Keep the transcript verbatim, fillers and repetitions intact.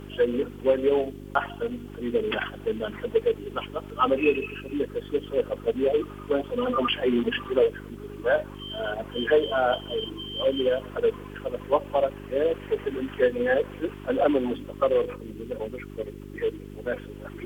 جيد، واليوم احسن تقريبا الى حد ما لحد هذه اللحظه. العمليه الانتخابيه تسير سيرها طبيعي، وانت ما عندهمش اي مشكله والحمد لله. آه الهيئه العليا على الانتخابات وفرت كافه الامكانيات، الامن مستقر والحمد لله، ونشكر بهذه المناسبه